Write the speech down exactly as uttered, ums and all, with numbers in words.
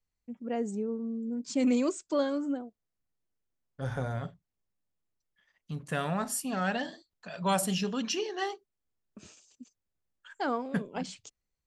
O Brasil não tinha nem os planos, não. Aham. Então a senhora gosta de iludir, né? Não, acho que